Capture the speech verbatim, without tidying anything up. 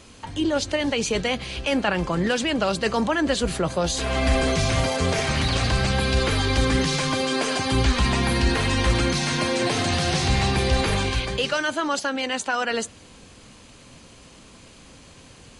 Y los treinta y siete en Tarancón. Los vientos de componente sur flojos. Y conocemos también a esta hora el